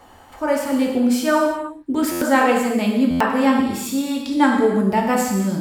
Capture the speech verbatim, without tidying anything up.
फरायसालि गंसेयाव बोसोर जागायजेन्नायनि बागै आं एसे गिनांगौ मोनदांगासिनो।